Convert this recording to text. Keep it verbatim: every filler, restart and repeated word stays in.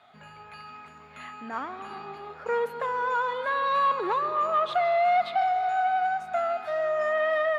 На хрустальном ложе чистоты